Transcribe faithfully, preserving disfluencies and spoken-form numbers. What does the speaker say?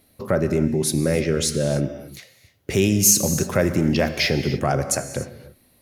Credit Impulse measures the pace of the credit injection to the private sector.